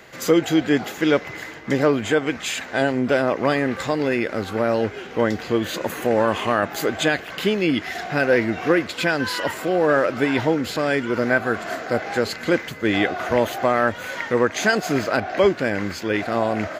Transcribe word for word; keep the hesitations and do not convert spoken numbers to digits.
So too did Filip Mihaljevic and uh, Ryan Connolly as well, going close for Harps. Jack Keeney had a great chance for the home side with an effort that just clipped the crossbar. There were chances at both ends late on,